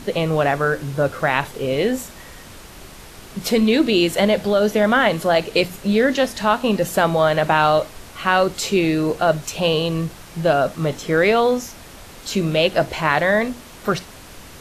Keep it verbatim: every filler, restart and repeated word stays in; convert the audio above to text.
in whatever the craft is to newbies, and it blows their minds. Like, if you're just talking to someone about how to obtain the materials to make a pattern for